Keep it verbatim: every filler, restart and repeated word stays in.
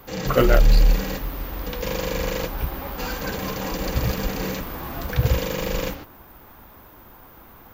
collapse.